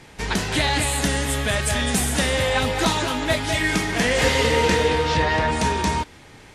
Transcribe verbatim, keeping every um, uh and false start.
I guess it's fair to say I'm gonna make you pay.